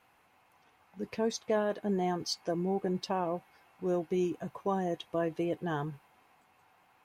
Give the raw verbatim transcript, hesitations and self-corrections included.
The Coast Guard announced the "Morgenthau" will be acquired by Vietnam.